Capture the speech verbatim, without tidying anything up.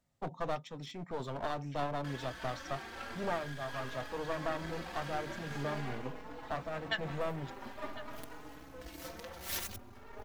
o kadar çalışayım ki o zaman adil davranmayacaklarsa yine aynı davranacaklar. O zaman ben bunun adaletine güvenmiyorum. Adaletine güvenmeyeceğim.